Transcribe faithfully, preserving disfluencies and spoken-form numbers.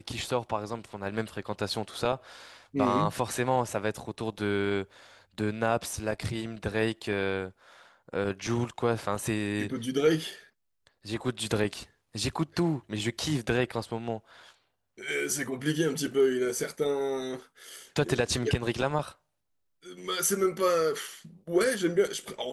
qui je sors, par exemple, on a la même fréquentation, tout ça, ben Mhm. forcément, ça va être autour de, de Naps, Lacrim, Drake, euh, euh, Jul, quoi. Enfin, c'est, T'écoutes du Drake? j'écoute du Drake. J'écoute tout, mais je kiffe Drake en ce moment. Euh, c'est compliqué un petit peu. Il a certains. Toi, t'es la team Kendrick Lamar? Bah, c'est même pas. Pff, Ouais, j'aime bien. Je... pr-